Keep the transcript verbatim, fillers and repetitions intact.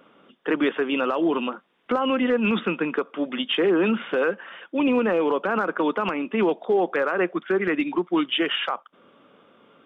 trebuie să vină la urmă. Planurile nu sunt încă publice, însă Uniunea Europeană ar căuta mai întâi o cooperare cu țările din grupul G șapte.